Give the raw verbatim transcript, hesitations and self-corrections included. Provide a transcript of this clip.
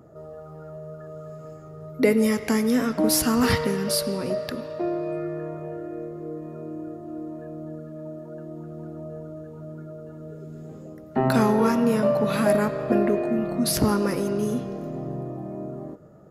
Dan nyatanya aku salah dengan semua itu. Kawan yang kuharap mendukungku selama ini